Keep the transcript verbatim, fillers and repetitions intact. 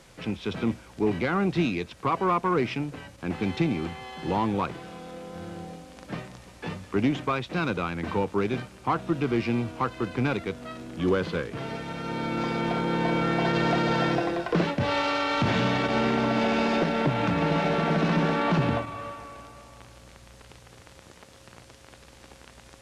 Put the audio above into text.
system will guarantee its proper operation and continued long life. Produced by Stanadyne Incorporated, Hartford Division, Hartford, Connecticut, U S A.